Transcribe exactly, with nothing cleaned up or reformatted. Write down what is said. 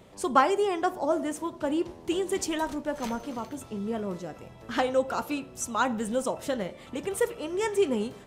So by the end of all this वो करीब तीन से छह लाख रुपया कमा के वापस इंडिया लौट जाते हैं। आई नो काफी स्मार्ट बिजनेस ऑप्शन है, लेकिन सिर्फ इंडियंस ही नहीं